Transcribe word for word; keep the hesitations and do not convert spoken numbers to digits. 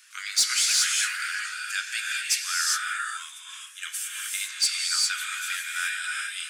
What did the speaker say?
I mean, especially right now with that, that big league splatter, you know, four games, so I'm definitely a fan of that, you know what I mean?